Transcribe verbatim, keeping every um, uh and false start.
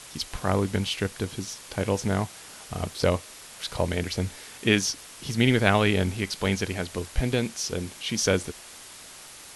he's probably been stripped of his titles now, uh, so just call him Anderson, is he's meeting with Allie and he explains that he has both pendants, and she says that